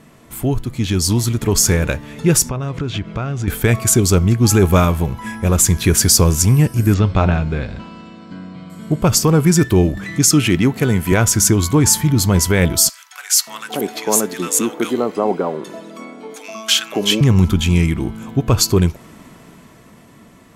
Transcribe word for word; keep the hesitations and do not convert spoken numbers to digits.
O conforto que Jesus lhe trouxera e as palavras de paz e fé que seus amigos levavam, ela sentia-se sozinha e desamparada. O pastor a visitou e sugeriu que ela enviasse seus dois filhos mais velhos para a escola adventista de, de, de Lasalga. Como não tinha muito dinheiro, o pastor